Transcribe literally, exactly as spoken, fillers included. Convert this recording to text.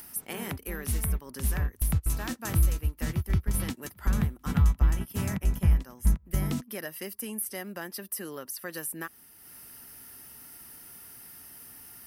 and irresistible desserts. Start by saving thirty-three percent with Prime on all body care and candles. Then get a fifteen stem bunch of tulips for just nine dollars.